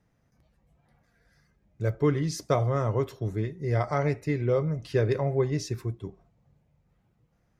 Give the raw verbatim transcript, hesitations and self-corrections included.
La police parvint à retrouver et à arrêter l'homme qui avait envoyé ces photos.